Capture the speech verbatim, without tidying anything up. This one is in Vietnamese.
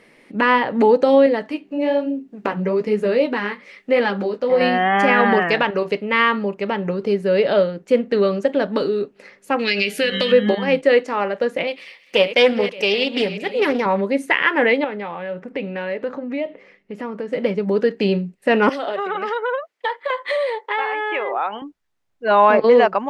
Ba bố tôi là thích um, bản đồ thế giới ấy bà, nên là bố tôi treo một cái À. bản đồ Việt Nam, một cái bản đồ thế giới ở trên tường rất là bự. Xong rồi ngày xưa tôi với bố hay Ừm. chơi trò là tôi sẽ kể tên một cái điểm rất nhỏ nhỏ, một cái xã nào đấy nhỏ nhỏ ở cái tỉnh nào đấy tôi không biết, thế xong rồi tôi sẽ để cho bố tôi tìm xem nó ở tỉnh nào. À. Vãi chưởng. Rồi, bây giờ Ừ. có một